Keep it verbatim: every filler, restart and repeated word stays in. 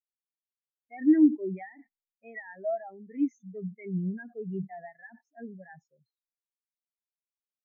Fer-ne un collar era alhora un risc d'obtenir una collita d'arraps als braços.